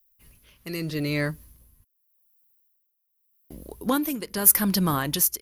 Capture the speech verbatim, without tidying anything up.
An engineer. One thing that does come to mind, just